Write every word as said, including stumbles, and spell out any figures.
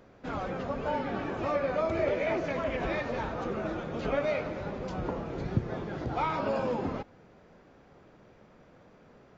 ¡Vamos!